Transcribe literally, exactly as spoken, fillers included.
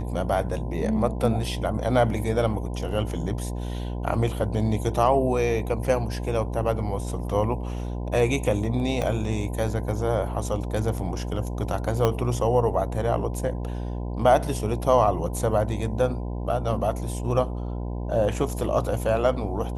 ما بعد البيع، ما تطنش العميل. انا قبل كده لما كنت شغال في اللبس، عميل خد مني قطعه وكان فيها مشكله وبتاع، بعد ما وصلتها له آه، جه كلمني قال لي كذا كذا حصل كذا في المشكله في القطعه كذا، قلت له صور وبعتها لي على الواتساب. بعت لي صورتها على الواتساب عادي جدا. بعد ما بعت لي الصوره آه، شفت القطع فعلا ورحت